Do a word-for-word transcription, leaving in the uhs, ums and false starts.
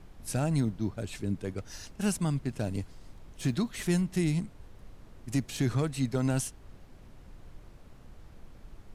obiecaniu Ducha Świętego. Teraz mam pytanie, czy Duch Święty, gdy przychodzi do nas,